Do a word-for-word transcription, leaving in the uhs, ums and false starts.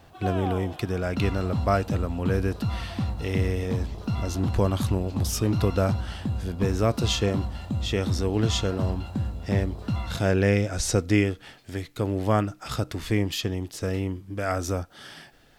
למילואים כדי להגן על הבית, על המולדת. אז מפה אנחנו מוסרים תודה, ובעזרת השם שיחזרו לשלום הם חיילי הסדיר וכמובן החטופים שנמצאים בעזה.